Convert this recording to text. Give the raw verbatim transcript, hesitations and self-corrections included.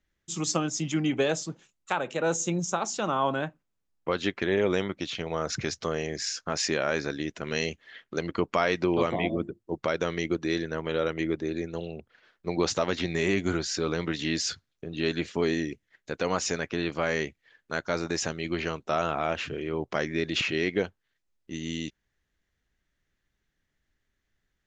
construção assim, de universo, cara, que era sensacional, né? Pode crer, eu lembro que tinha umas questões raciais ali também. Lembro que o pai do amigo, Total. o pai do amigo dele, né, o melhor amigo dele, não, não gostava de negros, eu lembro disso. Um dia ele foi, tem até uma cena que ele vai na casa desse amigo jantar, acho, e o pai dele chega e